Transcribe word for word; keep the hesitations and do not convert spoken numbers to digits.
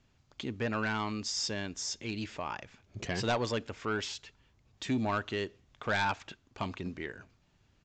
been around since eighty-five. Okay. So that was like the first to market craft pumpkin beer.